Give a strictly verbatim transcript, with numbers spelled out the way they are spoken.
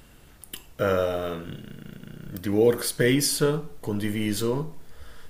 uh, di workspace condiviso